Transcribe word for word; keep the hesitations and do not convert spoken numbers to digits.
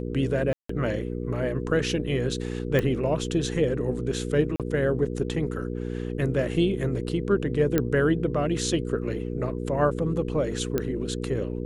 Be that as it may, my impression is that he lost his head over this fatal affair with the tinker, and that he and the keeper together buried the body secretly, not far from the place where he was killed.